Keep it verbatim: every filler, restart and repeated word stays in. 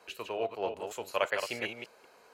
что-то около двухсот сорока семи